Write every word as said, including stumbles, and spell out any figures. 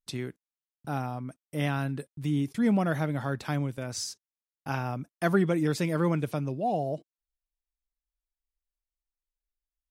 Institute. Um, and the three and one are having a hard time with this. Um, everybody, you're saying everyone defend the wall.